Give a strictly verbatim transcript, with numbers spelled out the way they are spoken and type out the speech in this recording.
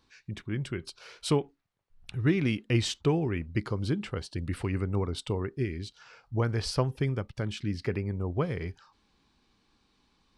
you to put into it. So really, a story becomes interesting before you even know what a story is, when there's something that potentially is getting in the way